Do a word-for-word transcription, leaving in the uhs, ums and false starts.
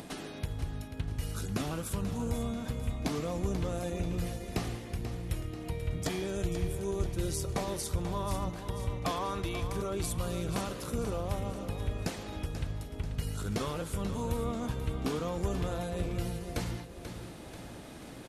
Genade van bo, oral oor my. Deur die woord is als gemaak, aan die kruis my hart geraak. Genade van bo, oral oor my.